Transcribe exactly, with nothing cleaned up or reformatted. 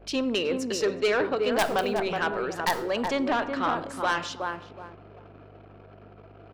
team needs, so they're hooking up money rehabbers at linkedin dot com slash